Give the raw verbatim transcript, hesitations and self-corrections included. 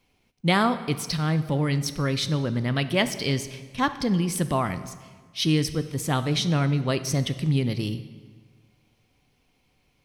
Now it's time for Inspirational Women, and my guest is Captain Lisa Barnes. She is with the Salvation Army White Center community.